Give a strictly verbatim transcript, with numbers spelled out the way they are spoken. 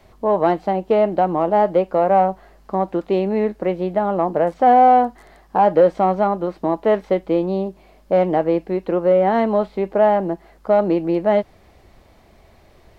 Au vingt-cinquième daman la décora, quand tout ému le président l'embrassa. À deux cents ans doucement elle s'éteignit, elle n'avait pu trouver un mot suprême, comme il lui vint